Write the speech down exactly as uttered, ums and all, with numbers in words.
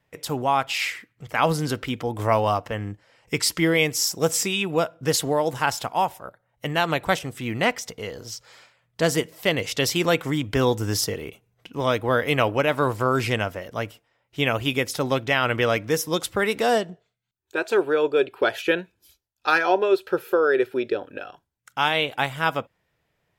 to watch thousands of people grow up and experience, let's see what this world has to offer. And now my question for you next is, does it finish? Does he like rebuild the city? Like where, you know, whatever version of it, like, you know, he gets to look down and be like, this looks pretty good. That's a real good question. I almost prefer it if we don't know. I, I have a